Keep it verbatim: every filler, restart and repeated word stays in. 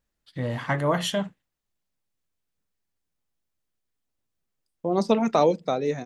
آه، حاجة وحشة. وانا صراحة اتعودت عليها.